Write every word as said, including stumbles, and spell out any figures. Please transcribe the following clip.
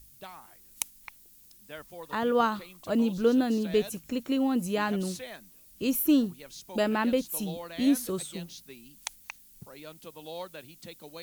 Alors, on y blonne ni beti klikli wan di a nous. Ici, ben ma beti, in sosu.